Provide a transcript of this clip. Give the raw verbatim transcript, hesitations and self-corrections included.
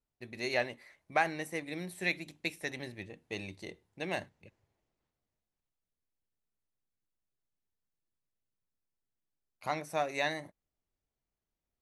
biri. Yani benle sevgilimin sürekli gitmek istediğimiz biri belli ki. Değil mi? Kanka sa- yani